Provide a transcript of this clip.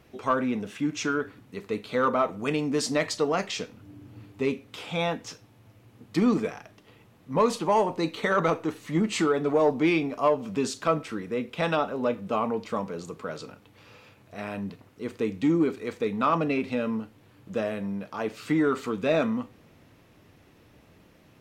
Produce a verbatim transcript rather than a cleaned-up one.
Party in the future, if they care about winning this next election. They can't do that. Most of all, if they care about the future and the well-being of this country, they cannot elect Donald Trump as the president. And if they do, if, if they nominate him, then I fear for them